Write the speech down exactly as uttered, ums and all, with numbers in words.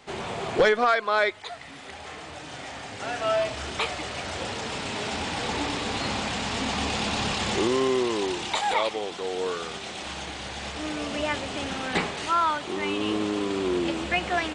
Wave hi, Mike. Hi, Mike. Ooh, double door. Ooh, we have the same door. Oh, it's raining. It's sprinkling.